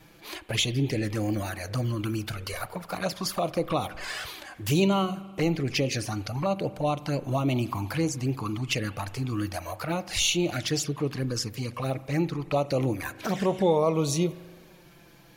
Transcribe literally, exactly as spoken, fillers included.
președintele de onoare, domnul Dumitru Diacov, care a spus foarte clar: vina pentru ceea ce s-a întâmplat o poartă oamenii concreți din conducerea Partidului Democrat și acest lucru trebuie să fie clar pentru toată lumea. Apropo, aluziv